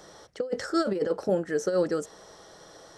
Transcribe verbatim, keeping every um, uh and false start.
就会特别的控制，所以我就